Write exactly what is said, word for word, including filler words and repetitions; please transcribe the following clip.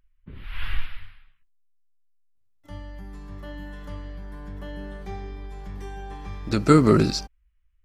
The Berbers.